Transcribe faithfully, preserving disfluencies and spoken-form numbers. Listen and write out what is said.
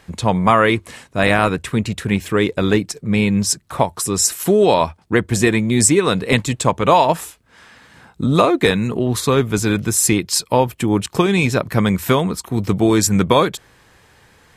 and Tom Murray. They are the twenty twenty-three Elite Men's Coxless Four, representing New Zealand. And to top it off, Logan also visited the set of George Clooney's upcoming film. It's called The Boys in the Boat.